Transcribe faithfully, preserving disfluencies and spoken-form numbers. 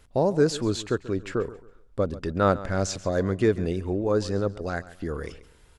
All this was strictly true, but it did not pacify McGivney, who was in a black fury.